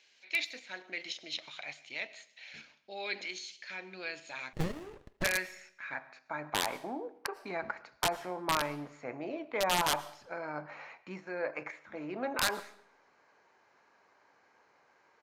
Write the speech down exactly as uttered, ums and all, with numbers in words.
Deshalb melde ich mich auch erst jetzt. Und ich kann nur sagen, es hat bei beiden gewirkt. Also mein Sammy, der hat äh, diese extremen Angst